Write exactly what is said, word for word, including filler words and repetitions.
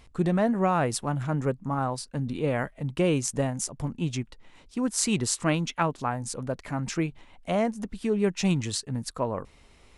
Could a man rise one hundred miles in the air and gaze thence upon Egypt, he would see the strange outlines of that country and the peculiar changes in its color.